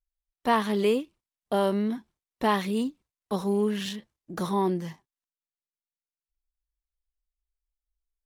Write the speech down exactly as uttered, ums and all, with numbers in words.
Parler, homme, Paris, rouge, grande.